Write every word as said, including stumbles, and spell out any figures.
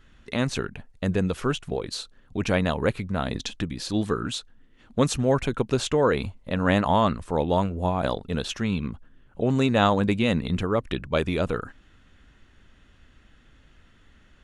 answered, and then the first voice, which I now recognized to be Silver's, once more took up the story and ran on for a long while in a stream, only now and again interrupted by the other.